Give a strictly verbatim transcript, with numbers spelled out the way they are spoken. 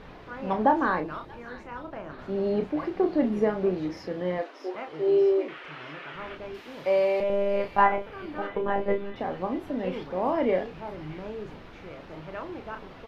não dá mais. E por que, que eu tô dizendo isso, né? Porque é, parece que quanto mais a gente avança na história,